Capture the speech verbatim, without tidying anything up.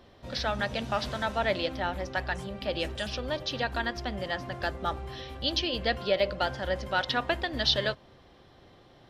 Կշարունակեն պաշտոնաբարել, եթե արհեստական հիմքեր և ճնշումներ չիրականացվեն նրանց նկատմամբ, ինչը ի դեպ երեկ բացառեց վարչապետը, նշելով